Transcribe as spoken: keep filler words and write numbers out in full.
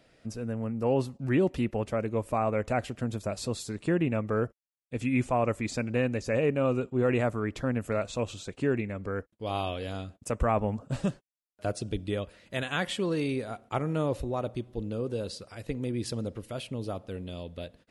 And then when those real people try to go file their tax returns with that Social Security number, if you e-file it or if you send it in, they say, hey, no, that we already have a return in for that Social Security number. Wow, yeah. It's a problem. That's a big deal. And actually, I don't know if a lot of people know this. I think maybe some of the professionals out there know, but